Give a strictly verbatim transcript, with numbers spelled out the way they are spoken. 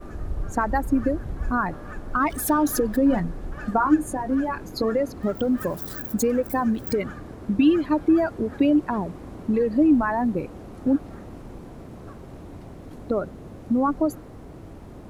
ᱥᱟᱫᱟ ᱥᱤᱫᱟᱹ ᱟᱨ ᱟᱡ ᱥᱟᱶ ᱥᱟᱹᱜᱟᱹᱭᱟᱱ ᱵᱟᱝ ᱥᱟᱹᱨᱤᱭᱟᱜ ᱥᱚᱨᱮᱥ ᱜᱷᱚᱴᱚᱱ ᱠᱚ, ᱡᱮᱞᱮᱠᱟ ᱢᱤᱫᱴᱮᱱ ᱵᱤᱨ ᱦᱟᱹᱛᱤᱭᱟᱜ ᱩᱯᱮᱞ ᱟᱨ ᱞᱟᱹᱲᱦᱟᱹᱭ ᱢᱟᱲᱟᱝ ᱨᱮ ᱩᱱᱤ ᱱᱚᱣᱟ ᱠᱚ